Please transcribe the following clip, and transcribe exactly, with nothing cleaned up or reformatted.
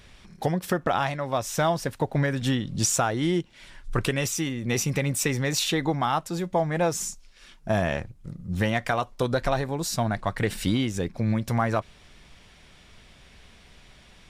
Como que foi a renovação? Você ficou com medo de, de sair? Porque nesse, nesse interim de seis meses chega o Matos e o Palmeiras é, vem aquela, toda aquela revolução, né? Com a Crefisa e com muito mais... A...